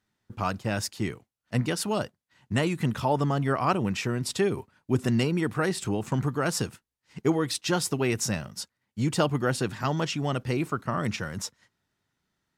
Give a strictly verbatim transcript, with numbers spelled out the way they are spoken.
podcast queue. And guess what? Now you can call them on your auto insurance too with the Name Your Price tool from Progressive. It works just the way it sounds. You tell Progressive how much you want to pay for car insurance,